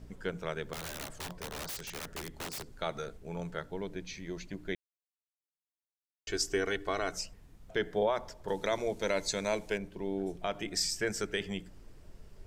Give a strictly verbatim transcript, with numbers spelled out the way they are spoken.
că într-adevăr era foarte roasă și era pericol să cadă un om pe acolo, deci eu știu că aceste reparații. Pe POAT, Programul Operațional pentru Asistență Tehnică